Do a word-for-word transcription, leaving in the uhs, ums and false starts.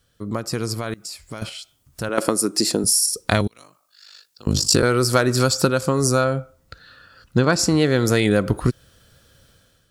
macie rozwalić wasz telefon za tysiąc euro, to możecie rozwalić wasz telefon za, no właśnie nie wiem za ile, bo kur...